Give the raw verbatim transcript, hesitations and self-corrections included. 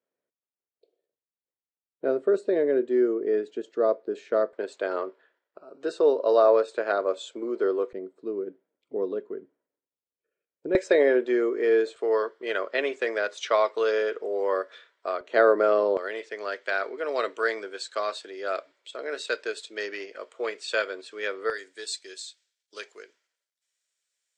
Now the first thing I'm going to do is just drop this sharpness down. Uh, this will allow us to have a smoother looking fluid or liquid. The next thing I'm going to do is for, you know, anything that's chocolate or uh, caramel or anything like that, we're going to want to bring the viscosity up. So I'm going to set this to maybe a zero point seven so we have a very viscous liquid.